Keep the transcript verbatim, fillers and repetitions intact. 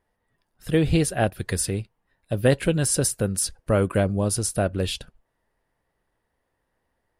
Through his advocacy, a veteran assistance program was established.